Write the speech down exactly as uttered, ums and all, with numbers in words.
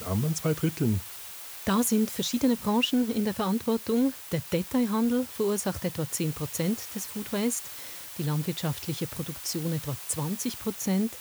anderen zwei Dritteln? Da sind verschiedene Branchen in der Verantwortung. Der Detailhandel verursacht etwa zehn Prozent des Food Waste, die landwirtschaftliche Produktion etwa zwanzig Prozent,